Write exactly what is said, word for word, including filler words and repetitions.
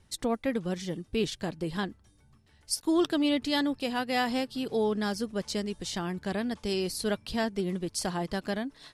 ਡਿਸਟੋਰਟਡ version ਪੇਸ਼ ਕਰਦੇ ਹਨ। ਸਕੂਲ ਕਮਿਊਨਿਟੀਆਂ ਨੂੰ ਕਿਹਾ ਗਿਆ ਹੈ ਕਿ ਉਹ ਨਾਜ਼ੁਕ ਬੱਚਿਆਂ ਦੀ ਪਛਾਣ ਕਰਨ ਅਤੇ ਸੁਰੱਖਿਆ ਦੇਣ ਵਿੱਚ ਸਹਾਇਤਾ ਕਰਨ।